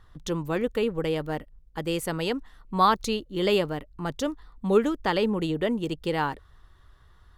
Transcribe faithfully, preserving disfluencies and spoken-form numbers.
மற்றும் வழுக்கை உடையவர், அதே சமயம் மார்ட்டி இளையவர் மற்றும் முழு தலைமுடியுடன் இருக்கிறார்.